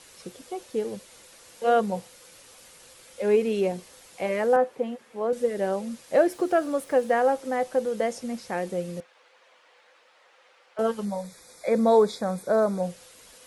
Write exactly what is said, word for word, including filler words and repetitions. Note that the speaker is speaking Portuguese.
O que que é aquilo? Amo. Eu iria. Ela tem vozeirão. Eu escuto as músicas dela na época do Destiny Child ainda. Amo. Emotions, amo.